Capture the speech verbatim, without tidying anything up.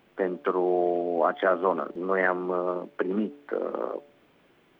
pentru acea zonă. Noi am primit